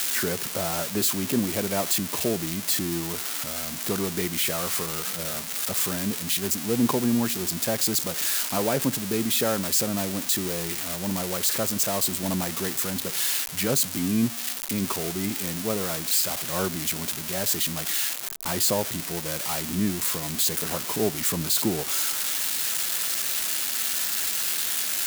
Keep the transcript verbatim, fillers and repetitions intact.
trip. Uh, this weekend we headed out to Colby to um, go to a baby shower for uh, a friend, and she doesn't live in Colby anymore. She lives in Texas, but my wife went to the baby shower, and my son and I went to a uh, one of my wife's cousin's house, who's one of my great friends. But just being in Colby, and whether I stopped at Arby's or went to the gas station, like I saw people that I knew from Sacred Heart Colby, from the school.